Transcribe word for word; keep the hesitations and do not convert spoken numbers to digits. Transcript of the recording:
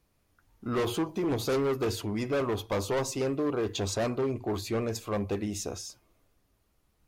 Los últimos años de su vida los pasó haciendo y rechazando incursiones fronterizas.